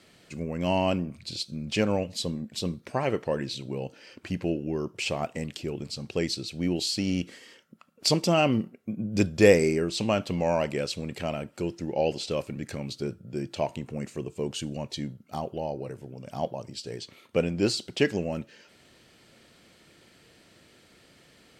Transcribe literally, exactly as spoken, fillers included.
going on, just in general, some some private parties as well. People were shot and killed in some places. We will see sometime today or sometime tomorrow, I guess, when we kind of go through all the stuff and becomes the, the talking point for the folks who want to outlaw whatever when they outlaw these days. But in this particular one,